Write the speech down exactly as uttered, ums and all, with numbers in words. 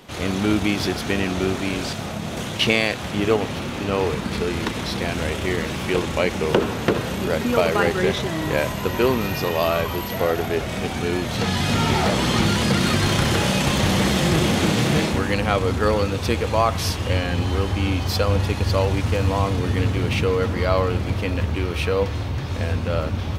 in movies. It's been in movies. Can't, you don't know it until you stand right here and feel the bike over right by right there. Yeah, the building's alive. It's part of it. It moves. And we're gonna have a girl in the ticket box, and we'll be selling tickets all weekend long. We're gonna do a show every hour that we can do a show, and uh,